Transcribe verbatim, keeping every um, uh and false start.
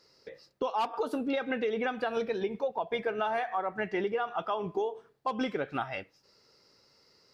तो आपको सिंपली अपने टेलीग्राम चैनल के लिंक को कॉपी करना है और अपने टेलीग्राम अकाउंट को पब्लिक रखना है।